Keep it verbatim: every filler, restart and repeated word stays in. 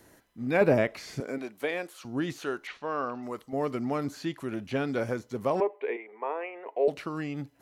NetX, an advanced research firm with more than one secret agenda, has developed a mind-altering